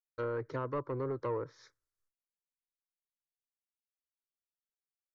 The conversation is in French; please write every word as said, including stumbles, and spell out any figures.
euh, Kaaba pendant le tawaf.